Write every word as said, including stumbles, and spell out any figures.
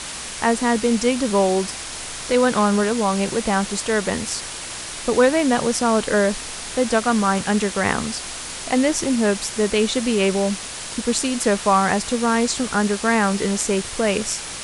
as had been digged of old, they went onward along it without disturbance. But where they met with solid earth, they dug a mine underground, and this in hopes that they should be able to proceed so far as to rise from underground in a safe place,